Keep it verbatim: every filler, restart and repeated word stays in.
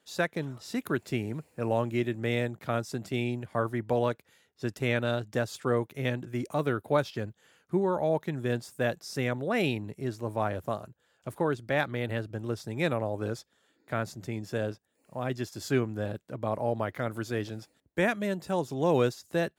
second secret team, Elongated Man, Constantine, Harvey Bullock, Zatanna, Deathstroke, and The Other Question, who are all convinced that Sam Lane is Leviathan. Of course, Batman has been listening in on all this. Constantine says, well, I just assumed that about all my conversations. Batman tells Lois that